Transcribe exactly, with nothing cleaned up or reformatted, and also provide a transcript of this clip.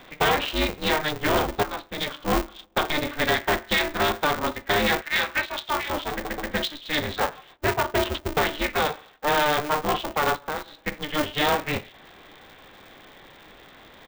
Υπάρχει η αναγκαιότητα να στηριχθούν τα περιφερειακά κέντρα, τα αγροτικά ιατρεία. Δεν σας το λέω σαν την στη ΣΥΡΙΖΑ. Δεν θα πέσω στην παγίδα ε, να δώσω παραστάσεις τύπου Γεωργιάδη